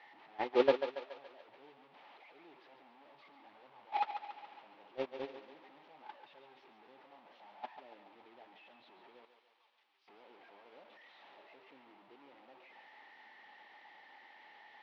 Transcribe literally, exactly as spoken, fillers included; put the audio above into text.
عايز اقول لك